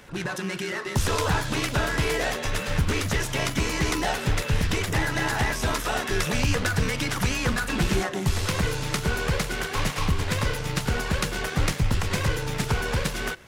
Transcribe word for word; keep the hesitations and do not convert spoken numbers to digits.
We about to make it happen so hot, we burn it up. We just can't get enough. Get down now, have some fun, cause we about to make it, we about to make it happen.